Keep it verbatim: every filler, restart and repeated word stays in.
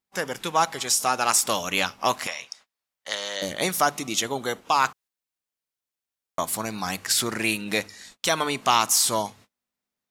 per Tupac c'è stata la storia, ok. Eh, e infatti dice comunque Pac, microfono e mic sul ring, chiamami pazzo.